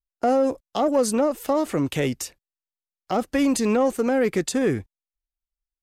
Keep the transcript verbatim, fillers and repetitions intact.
Oh, I was not far from Kate. I've been to North America too.